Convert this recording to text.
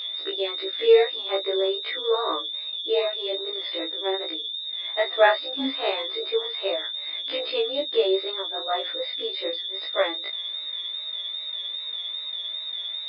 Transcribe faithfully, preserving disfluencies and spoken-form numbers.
He began to fear he had delayed too long ere he administered the remedy, and thrusting his hands into his hair, continued gazing on the lifeless features of his friend.